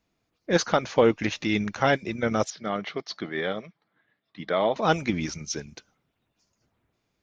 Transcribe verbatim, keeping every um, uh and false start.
Es kann folglich denen keinen internationalen Schutz gewähren, die darauf angewiesen sind.